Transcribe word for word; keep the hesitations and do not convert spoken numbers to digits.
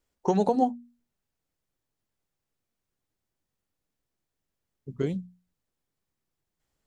¿Cómo, cómo? Ok.